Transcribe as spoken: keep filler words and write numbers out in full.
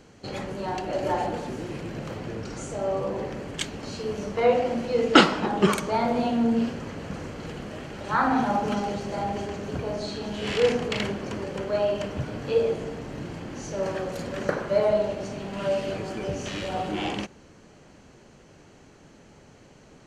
in younger life. So she's very confused in understanding, and I'm helping understand it because she introduced me to the way it is. So it was a very interesting way of this.